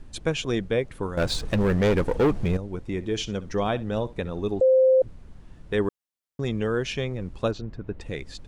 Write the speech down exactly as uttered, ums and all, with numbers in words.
specially baked for us, and were made of oatmeal with the addition of dried milk and a little. They were really nourishing and pleasant to the taste.